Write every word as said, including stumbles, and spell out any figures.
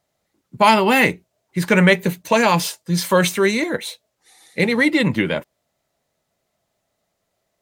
By the way, he's going to make the playoffs these first three years. Andy Reid didn't do that.